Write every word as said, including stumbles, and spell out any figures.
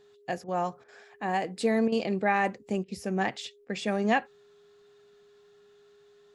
as well. Uh, Jeremy and Brad, thank you so much for showing up.